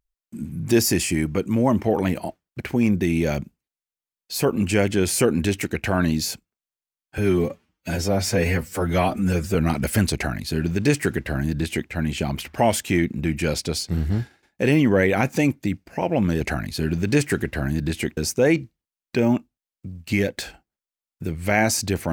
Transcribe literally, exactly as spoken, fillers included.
this issue, but more importantly, between the uh, certain judges, certain district attorneys who, as I say, have forgotten that they're not defense attorneys. They're the district attorney. The district attorney's job is to prosecute and do justice. Mm-hmm. At any rate, I think the problem with the attorneys, they're the district attorney, the district is they don't get the vast difference